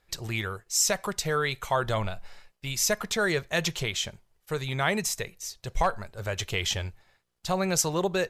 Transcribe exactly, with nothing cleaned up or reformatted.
leader, Secretary Cardona, the Secretary of Education for the United States Department of Education, telling us a little bit